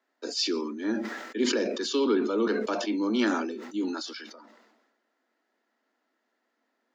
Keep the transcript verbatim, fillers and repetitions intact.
riflette solo il valore patrimoniale di una società.